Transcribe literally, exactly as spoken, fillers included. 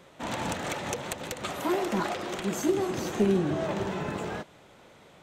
サラダ石垣クリニック